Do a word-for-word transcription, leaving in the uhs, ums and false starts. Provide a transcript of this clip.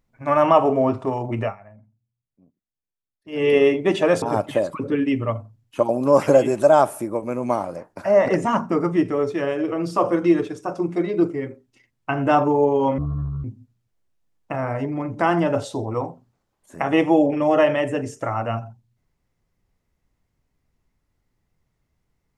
non amavo molto guidare. E invece adesso Ah, preferisco ascolto certo. il libro. C'ho un'ora di E- traffico, meno male. eh, esatto, capito? Cioè, non so per dire, c'è stato un periodo che andavo eh, in montagna da solo, Sì. avevo un'ora e mezza di strada.